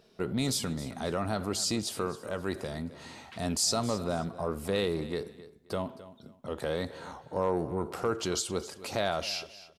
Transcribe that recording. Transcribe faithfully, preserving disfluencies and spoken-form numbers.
What it means for me, I don't have receipts for everything, and some of them are vague, don't, okay, or were purchased with cash